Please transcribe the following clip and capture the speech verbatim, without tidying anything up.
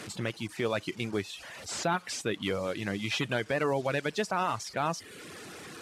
is to make you feel like your English sucks, that you're, you know, you should know better or whatever, just ask. Ask